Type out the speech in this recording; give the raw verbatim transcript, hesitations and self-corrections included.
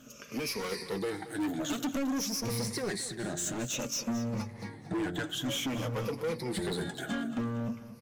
Ну что, тогда они... Что ты про Грушинскую сделать собирался начать? Нет, я посвящение, а потом поэтому сказать-то.